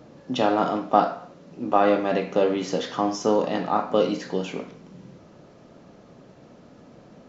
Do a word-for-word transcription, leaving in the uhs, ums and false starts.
Jalan Empat, Biomedical Research Council and Upper East Coast Road